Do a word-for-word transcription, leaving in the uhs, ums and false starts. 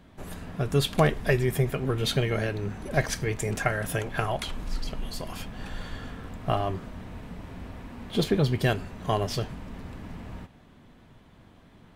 At this point, I do think that we're just going to go ahead and excavate the entire thing out. Let's turn this off. Um, just because we can, honestly.